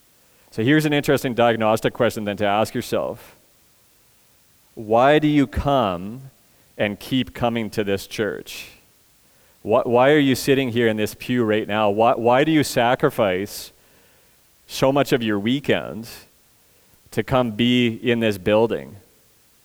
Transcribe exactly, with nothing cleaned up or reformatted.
So here's an interesting diagnostic question then to ask yourself. Why do you come and keep coming to this church? Why, why are you sitting here in this pew right now? Why, why do you sacrifice so much of your weekend to come be in this building?